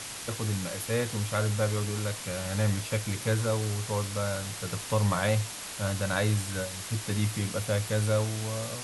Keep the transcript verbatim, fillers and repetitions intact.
تاخد المقاسات ومش عارف بقى، بيقعد يقول لك آه، هنعمل شكل كذا، وتقعد بقى انت تختار معاه. آه، ده انا عايز الحتة دي في يبقى فيها كذا،